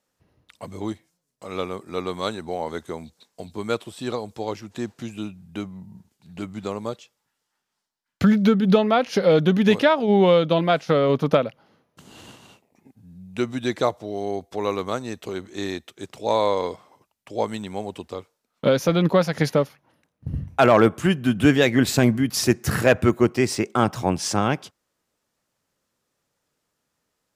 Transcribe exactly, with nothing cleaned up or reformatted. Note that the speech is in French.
Ah bah oui, l'Allem l'Allemagne, bon avec on on peut mettre aussi on peut rajouter plus de de de buts dans le match? Plus de buts dans le match, heu, deux buts Ouais. d'écart ou heu, dans le match, heu, au total? deux buts d'écart pour pour l'Allemagne et tr et et trois, heu, trois minimum au total. Heu, ça donne quoi ça, Christophe? Alors le plus de deux virgule cinq buts, c'est très peu coté, c'est un trente-cinq.